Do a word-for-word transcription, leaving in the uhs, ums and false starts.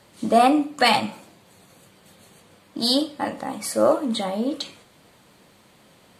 then pen, E आता है, so write